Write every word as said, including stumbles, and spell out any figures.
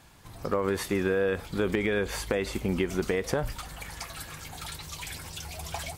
But obviously the, the bigger space you can give, the better.